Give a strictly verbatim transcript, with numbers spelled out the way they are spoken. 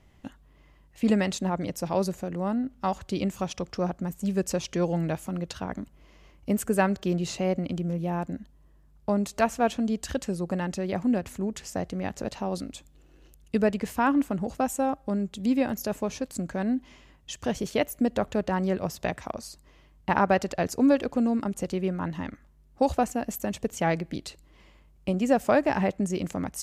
Viele Menschen haben ihr Zuhause verloren, auch die Infrastruktur hat massive Zerstörungen davongetragen. Insgesamt gehen die Schäden in die Milliarden. Und das war schon die dritte sogenannte Jahrhundertflut seit dem Jahr zweitausend. Über die Gefahren von Hochwasser und wie wir uns davor schützen können, spreche ich jetzt mit Doktor Daniel Osberghaus. Er arbeitet als Umweltökonom am Z D W Mannheim. Hochwasser ist sein Spezialgebiet. In dieser Folge erhalten Sie Informationen